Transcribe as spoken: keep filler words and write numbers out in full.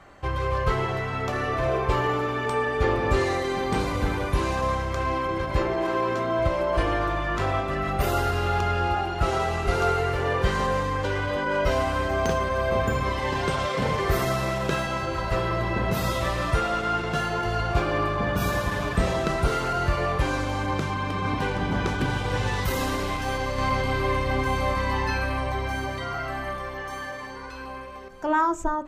Kelas satu